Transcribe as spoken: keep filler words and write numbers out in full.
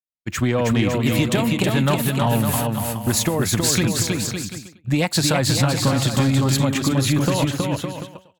which we all need. If you don't get enough of restorative sleep, the exercise is not going to do you as much good as you thought.